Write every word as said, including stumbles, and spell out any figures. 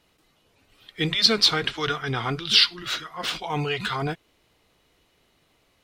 In dieser Zeit wurde eine Handelsschule für Afroamerikaner